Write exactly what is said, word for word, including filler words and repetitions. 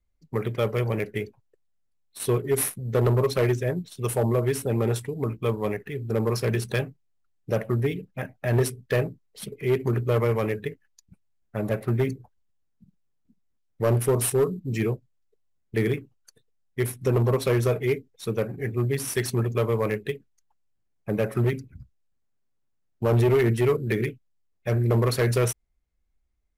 multiplied by one hundred eighty. So if the number of side is n, so the formula is n minus two multiplied by one hundred eighty. If the number of side is ten, that will be n is ten, so eight multiplied by one hundred eighty, and that will be one four four zero degree. If the number of sides are eight, so that it will be six multiplied by one hundred eighty, and that will be one thousand eighty degree. And the number of sides are